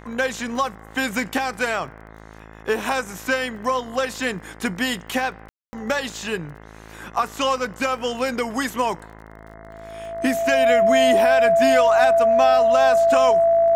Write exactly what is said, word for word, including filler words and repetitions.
Nation Life is a countdown. It has the same relation to be captation. I saw the devil in the weed smoke. He stated we had a deal after my last toke.